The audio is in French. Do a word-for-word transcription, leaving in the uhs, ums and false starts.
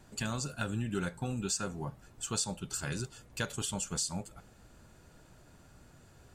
quinze avenue de la Combe de Savoie, soixante-treize, quatre cent soixante